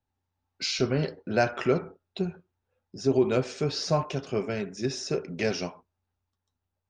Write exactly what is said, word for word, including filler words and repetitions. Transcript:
Chemin Laclotte, zéro neuf, cent quatre-vingt-dix Gajan